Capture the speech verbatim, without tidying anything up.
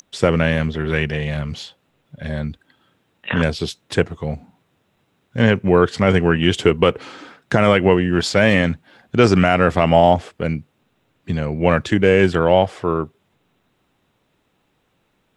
seven a.m.s, there's eight a.m.s, and yeah. I mean, that's just typical. And it works, and I think we're used to it. But kind of like what you were saying, it doesn't matter if I'm off and, you know, one or two days or off for